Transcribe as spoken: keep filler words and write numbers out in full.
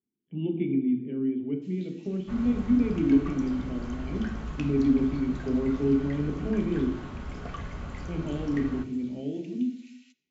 looking in these areas with me. And of course, you may, you may be looking in online, you may be looking in forums online. The point is, I'm always looking in all of them.